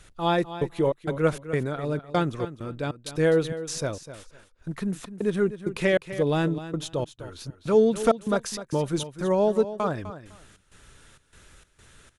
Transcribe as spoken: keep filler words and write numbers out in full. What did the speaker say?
I took your Agrafena Alexandrovna downstairs myself, and confided her to the care of the landlord's daughters, and old fellow Maximov is with her all the time.